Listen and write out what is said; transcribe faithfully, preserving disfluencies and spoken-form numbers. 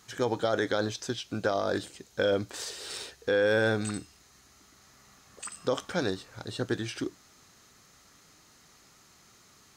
Ich kann aber gerade gar nicht züchten, da ich, ähm, ähm, doch kann ich. Ich habe ja die Stu...